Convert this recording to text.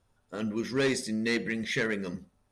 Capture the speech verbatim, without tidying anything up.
and was raised in neighbouring Sheringham.